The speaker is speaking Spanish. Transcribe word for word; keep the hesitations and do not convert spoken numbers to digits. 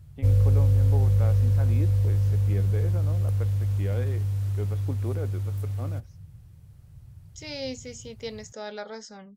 en Colombia, en Bogotá, sin salir, pues se pierde eso, ¿no? La perspectiva de, de otras culturas, de otras personas. Sí, sí, sí, tienes toda la razón.